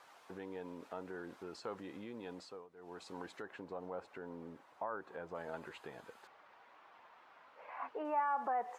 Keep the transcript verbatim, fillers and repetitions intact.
living in under the Soviet Union, so there were some restrictions on Western art, as I understand it. Yeah, but